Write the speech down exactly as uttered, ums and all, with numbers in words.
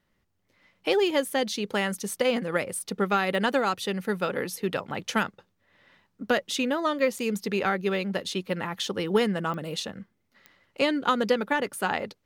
Haley has said she plans to stay in the race to provide another option for voters who don't like Trump. But she no longer seems to be arguing that she can actually win the nomination. And on the Democratic side,